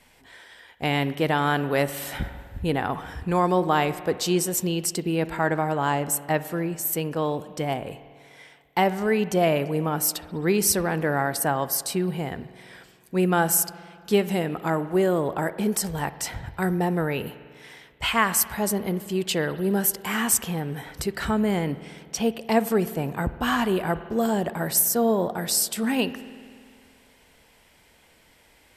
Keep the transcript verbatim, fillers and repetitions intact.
and get on with, you know, normal life, but Jesus needs to be a part of our lives every single day. Every day we must resurrender ourselves to him. We must give him our will, our intellect, our memory, past, present, and future. We must ask him to come in, take everything, our body, our blood, our soul, our strength,